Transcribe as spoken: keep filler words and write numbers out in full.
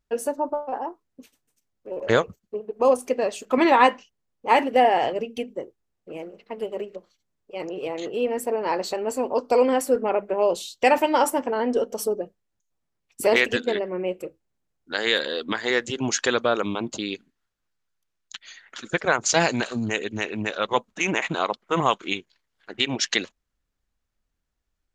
فلسفة بقى. ايوه. بتبوظ كده شو كمان العدل. العدل ده غريب جدا، يعني حاجة غريبة. يعني يعني ايه مثلا علشان مثلا قطة لونها اسود ما ربيهاش؟ تعرف ان انا اصلا كان عندي قطة سودا، هي زعلت دي جدا لما ماتت. لا هي ما هي دي المشكله بقى لما انت الفكره نفسها ان ان ان ان رابطين احنا رابطينها بايه؟ دي المشكله.